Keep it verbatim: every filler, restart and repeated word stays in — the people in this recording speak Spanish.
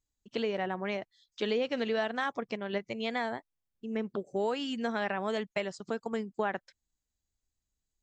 y que le diera la moneda. Yo le dije que no le iba a dar nada porque no le tenía nada y me empujó y nos agarramos del pelo. Eso fue como en cuarto.